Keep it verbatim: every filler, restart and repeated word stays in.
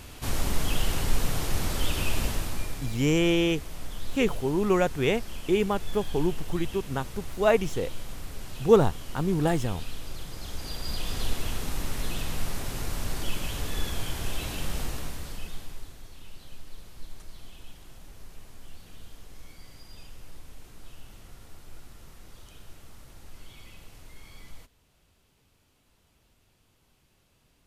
ইয়ে, সেই সৰু ল'ৰাটোৱে এইমাত্ৰ সৰু পুখুৰীটোত নাকটো ফুৱাই দিছে। ব'লা আমি ওলাই যাওঁ।